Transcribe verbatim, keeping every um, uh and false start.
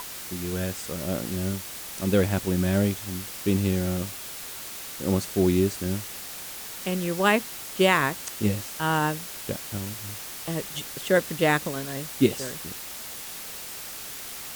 the U S. I, I, you know, I'm very happily married and been here uh, almost four years now. And your wife, Jack? Yes. Uh, Jack Helen. Uh, J- short for Jacqueline, I'm yes. sure. Yes.